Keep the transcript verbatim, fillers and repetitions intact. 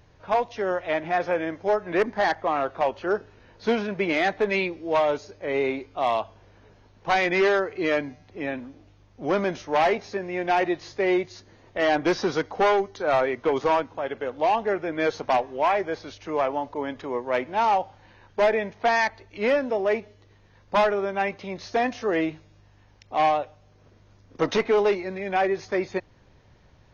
culture and has an important impact on our culture. Susan B. Anthony was a uh, pioneer in, in women's rights in the United States. And this is a quote. Uh, it goes on quite a bit longer than this about why this is true. I won't go into it right now. But in fact, in the late part of the nineteenth century, uh, particularly in the United States,